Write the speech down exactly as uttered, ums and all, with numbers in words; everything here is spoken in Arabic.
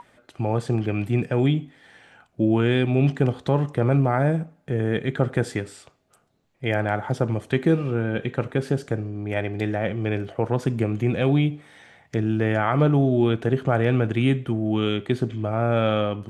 مواسم جامدين قوي. وممكن اختار كمان معاه آه، ايكار كاسياس. يعني على حسب ما افتكر آه، ايكار كاسياس كان يعني من الع... من الحراس الجامدين قوي اللي عملوا تاريخ مع ريال مدريد، وكسب معاه